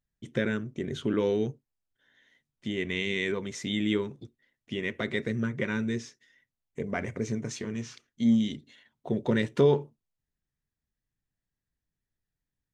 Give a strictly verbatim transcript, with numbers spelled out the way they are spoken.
Instagram, tiene su logo, tiene domicilio, tiene paquetes más grandes en varias presentaciones y con, con esto